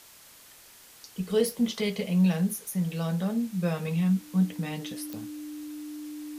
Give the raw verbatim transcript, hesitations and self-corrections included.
Die größten Städte Englands sind London, Birmingham und Manchester.